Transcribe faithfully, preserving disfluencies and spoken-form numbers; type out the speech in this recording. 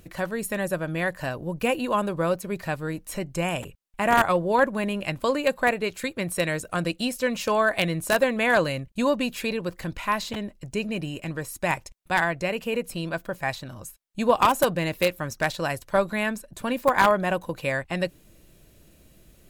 Recovery Centers of America will get you on the road to recovery today. At our award-winning and fully accredited treatment centers on the Eastern Shore and in Southern Maryland, you will be treated with compassion, dignity, and respect by our dedicated team of professionals. You will also benefit from specialized programs, twenty-four hour medical care, and the